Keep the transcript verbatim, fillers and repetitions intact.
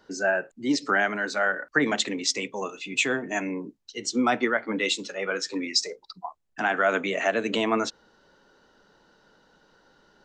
is that these parameters are pretty much going to be staple of the future. And it might be a recommendation today, but it's going to be a staple tomorrow. And I'd rather be ahead of the game on this.